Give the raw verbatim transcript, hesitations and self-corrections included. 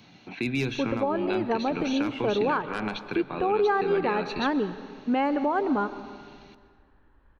ફૂટબોલની રમતની શરૂઆત વિક્ટોરિયાની રાજધાની મેલબોર્નમાં